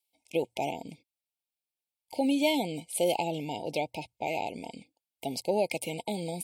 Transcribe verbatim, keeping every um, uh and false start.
ropar han. Kom igen, säger Alma och drar pappa i armen. De ska åka till en annan